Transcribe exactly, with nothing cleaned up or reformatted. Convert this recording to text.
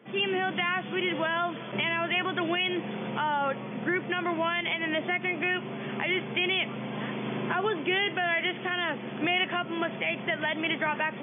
Team Hill Dash, we did well, and I was able to win uh, group number one, and in the second group, I just didn't, I was good, but I just kind of made a couple mistakes that led me to drop back.